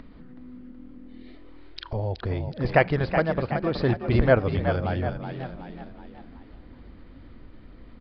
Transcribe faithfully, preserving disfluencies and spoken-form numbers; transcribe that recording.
Ok, es que aquí en España, por ejemplo, es el primer domingo de mayo.